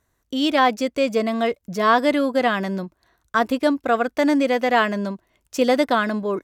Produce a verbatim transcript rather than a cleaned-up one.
ഈ രാജ്യത്തെ ജനങ്ങൾ ജാഗരൂകരാണെന്നും അധികം പ്രവർത്തനനിരതരാണെന്നും ചിലത് കാണുമ്പോൾ